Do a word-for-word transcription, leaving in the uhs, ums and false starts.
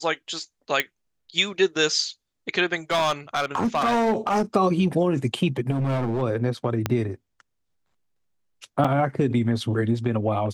like, just, like, you did this. It could have been gone. I'd have been I fine. Thought, I thought he wanted to keep it no matter what, and that's why they did it. I, I could be misread. It's been a while